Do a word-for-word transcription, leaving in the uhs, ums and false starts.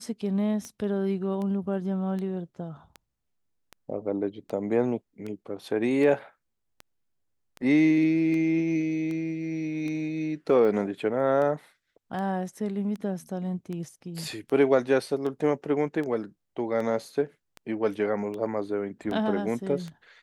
sé quién es, pero digo un lugar llamado Libertad. Hágale yo también mi, mi parcería. Y todavía no han dicho nada. Ah, este lo invitaste a Lentiski. Sí, pero igual ya esta es la última pregunta. Igual tú ganaste. Igual llegamos a más de veintiuna Ah, sí. preguntas.